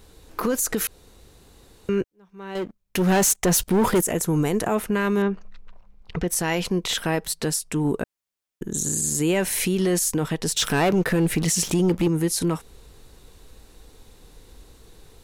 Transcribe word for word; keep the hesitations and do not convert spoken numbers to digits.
kurz gefragt, nochmal, du hast das Buch jetzt als Momentaufnahme bezeichnet, schreibst, dass du sehr vieles noch hättest schreiben können, vieles ist liegen geblieben. Willst du noch